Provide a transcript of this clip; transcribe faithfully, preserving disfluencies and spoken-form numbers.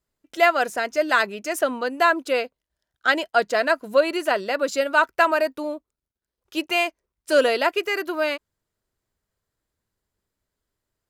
कितल्या वर्सांचे लागींचे संबंद आमचे, आनी अचानक वैरी जाल्लेभशेन वागता मरे तूं? कितें, चलयलां कितें रे तुवें?